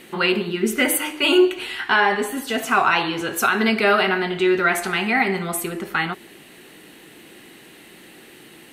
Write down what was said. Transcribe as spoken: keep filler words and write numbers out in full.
way to use this, I think. Uh, this is just how I use it. So I'm gonna go and I'm gonna do the rest of my hair and then we'll see what the final